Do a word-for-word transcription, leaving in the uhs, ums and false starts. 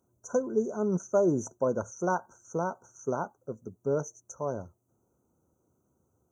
totally unfazed by the flap, flap, flap of the burst tyre.